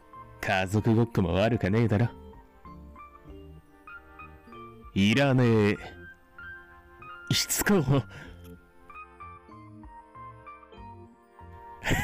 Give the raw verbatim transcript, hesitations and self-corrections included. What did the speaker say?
家族ごっこも悪かねえだろ。いらねえ。しつこい。